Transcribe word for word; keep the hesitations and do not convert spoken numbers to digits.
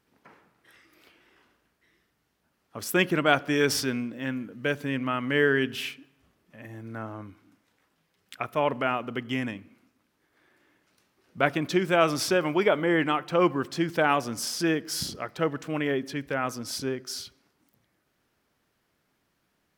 I was thinking about this and, and Bethany and my marriage, and um, I thought about the beginning. Back in two thousand seven, we got married in October of two thousand six, October twenty-eighth, two thousand six.